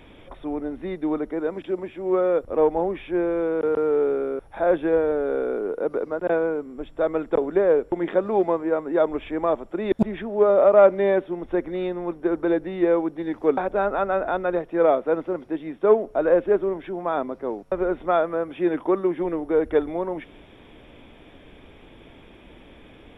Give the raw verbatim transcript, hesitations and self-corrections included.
ولا نزيد ولا كذا، مش مش راهو ماهوش حاجه معناها مش تعمل تو، لا هم يخلوهم يعملوا الشيما في الطريق يشوفوا اراء الناس والمساكنين والبلديه والدين الكل. حتى عندنا الاحتراس، انا سنه في التجهيز تو على اساس نشوفوا معاهم هكا، اسمع مشينا الكل وجونا كلمونا